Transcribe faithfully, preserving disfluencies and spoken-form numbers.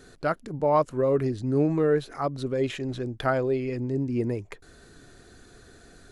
Doctor Barth wrote his numerous observations entirely in Indian ink.